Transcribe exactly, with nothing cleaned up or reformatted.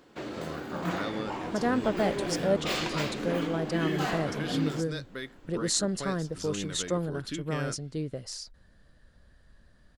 Madame Babette was urgently told to go and lie down in the bed in the room, but it was some time before she was strong enough to rise and do this.